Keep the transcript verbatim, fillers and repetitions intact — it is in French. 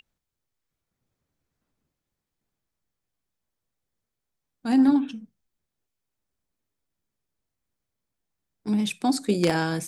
Ouais, non, je, ouais, je pense qu'il y a,